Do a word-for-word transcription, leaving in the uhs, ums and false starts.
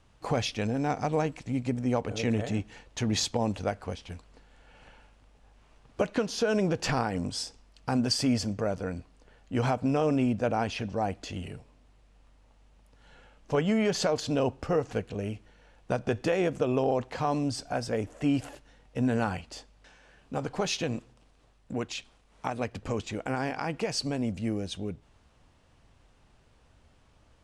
question, and I'd like to give you the opportunity okay. to respond to that question. But concerning the times and the season, brethren, you have no need that I should write to you. For you yourselves know perfectly that the day of the Lord comes as a thief in the night. Now the question which I'd like to pose to you, and I, I guess many viewers would